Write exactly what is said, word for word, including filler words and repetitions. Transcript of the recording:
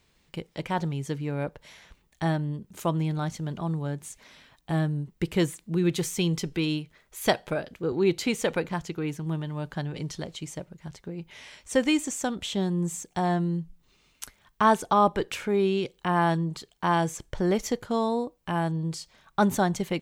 academies of Europe um, from the Enlightenment onwards, um, because we were just seen to be separate. We were two separate categories, and women were kind of intellectually separate category. So these assumptions, um, as arbitrary and as political and unscientific